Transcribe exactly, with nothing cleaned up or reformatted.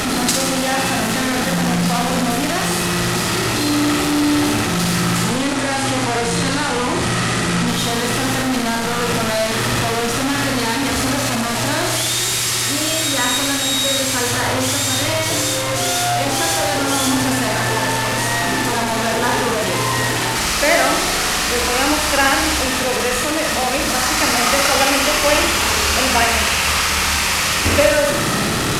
ya para echar como pavos movidas. Mientras que por este lado, Michelle está terminando de poner todo este material, ya se lo muestras. Y ya solamente le falta esta pared. Esta pared no la vamos a hacer para mover la tubería. Pero les voy a mostrar el progreso de hoy. Básicamente solamente fue el baño. Pero